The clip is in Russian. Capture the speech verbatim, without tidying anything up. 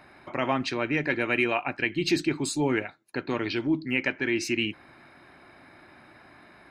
по правам человека говорила о трагических условиях, в которых живут некоторые сирийцы.